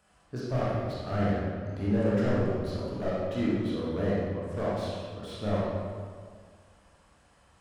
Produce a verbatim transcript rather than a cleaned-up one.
His body was iron, and he never troubled himself about dews or rain or frost or snow.